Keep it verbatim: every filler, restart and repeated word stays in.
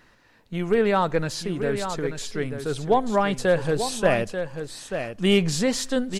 You really are going to see really those two extremes. As one writer has said, has said, the existence